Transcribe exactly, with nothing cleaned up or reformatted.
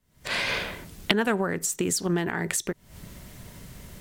In other words, these women are experiencing